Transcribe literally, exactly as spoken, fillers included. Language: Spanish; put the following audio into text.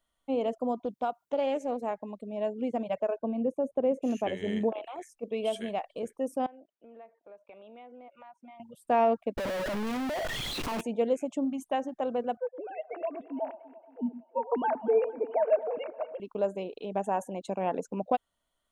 Me dieras como tu top tres, o sea, como que me dieras, Luisa, mira, te recomiendo estas tres que me parecen Sí, buenas, que tú digas, sí. mira, estas son las, las que a mí me, me- más me han gustado, que te recomiendo. Así yo les echo un vistazo y tal vez la películas de, eh, basadas en hechos reales, como cuál.